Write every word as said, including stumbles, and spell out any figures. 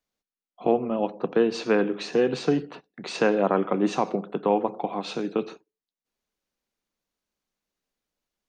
Homme ootab ees veel üks eelsõit ning seejärel ka lisapunkte toovad kohasõidud.